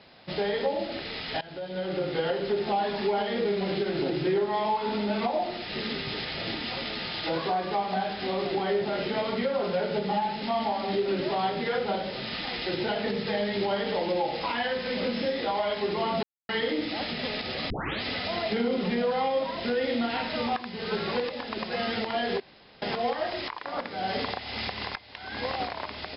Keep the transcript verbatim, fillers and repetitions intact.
stable, and then there's a very precise wave in which there's a zero in the middle, just like on that, those waves I showed you, and there's a maximum on either side here. That's the second standing wave, a little higher frequency. All right, we're going to three, two zeros, three maximum, to the three in the standing wave, four, okay.